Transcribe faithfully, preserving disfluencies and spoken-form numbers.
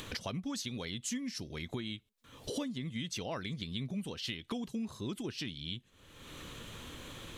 传播行为均属违规。欢迎与九二零影音工作室沟通合作事宜。